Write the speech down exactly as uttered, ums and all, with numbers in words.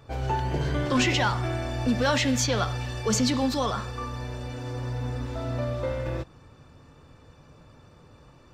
董事长，你不要生气了，我先去工作了。